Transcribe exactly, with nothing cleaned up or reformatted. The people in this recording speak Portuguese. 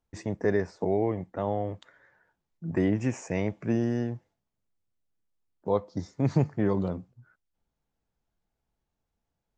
se interessou, então desde sempre tô aqui jogando.